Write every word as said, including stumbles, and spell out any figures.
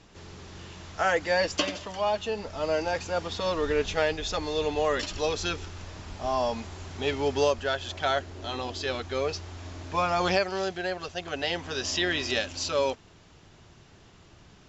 Alright guys, thanks for watching. On our next episode we're going to try and do something a little more explosive. Um, maybe we'll blow up Josh's car. I don't know, we'll see how it goes. But uh, we haven't really been able to think of a name for this series yet, so